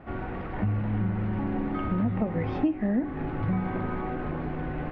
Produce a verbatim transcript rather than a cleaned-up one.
And up over here,